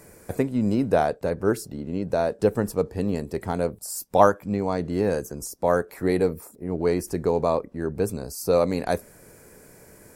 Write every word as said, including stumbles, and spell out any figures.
I think you need that diversity. You need that difference of opinion to kind of spark new ideas and spark creative, you know, ways to go about your business. So, I mean, I